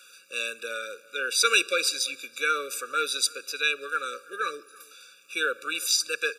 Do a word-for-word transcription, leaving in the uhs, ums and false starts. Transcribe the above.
And uh, there are so many places you could go for Moses, but today we're gonna we're gonna hear a brief snippet